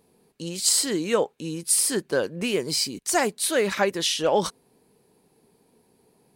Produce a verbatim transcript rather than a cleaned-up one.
一次又一次的练习，在最嗨的时候